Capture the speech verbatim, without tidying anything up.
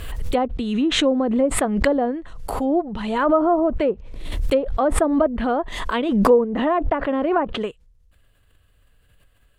त्या T V शोमधले संकलन खूप भयावह होते. ते असंबद्ध आणि गोंधळात टाकणारे वाटले.